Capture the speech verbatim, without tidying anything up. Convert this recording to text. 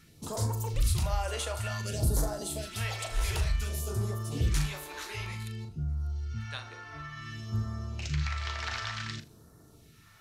Zumal ich auch glaube, dass es eigentlich weit bringt. Direkt installiert von mir von Klinik. Danke.